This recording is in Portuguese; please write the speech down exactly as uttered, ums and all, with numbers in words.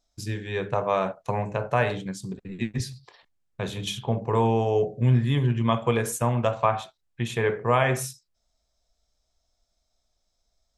Inclusive, eu estava falando com a Thaís, né, sobre isso. A gente comprou um livro de uma coleção da Fa- Fisher Price.